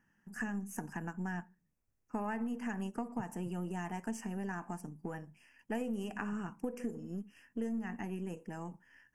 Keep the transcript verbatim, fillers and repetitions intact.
ค่อนข้างสำคัญมากๆเพราะว่านี่ทางนี้ก็กว่าจะเยียวยาได้ก็ใช้เวลาพอสมควรแล้วอย่างนี้อ่าพูดถึงเรื่องงานอดิเรกแล้ว